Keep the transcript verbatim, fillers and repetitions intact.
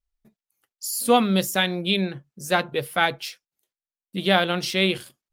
سم سنگین زد به فک. دیگه الان شیخ